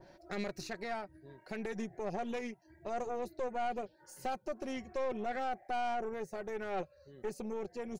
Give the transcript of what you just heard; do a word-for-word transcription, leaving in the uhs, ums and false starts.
ਅੰਮ੍ਰਿਤ ਛਕਿਆ ਖੰਡੇ ਦੀ ਪੋਹਲ ਲਈ। ਔਰ ਉਸ ਤੋਂ ਬਾਅਦ ਸੱਤ ਤਰੀਕ ਤੋਂ ਲਗਾਤਾਰ ਉਰੇ ਸਾਡੇ ਨਾਲ ਇਸ ਮੋਰਚੇ ਨੂੰ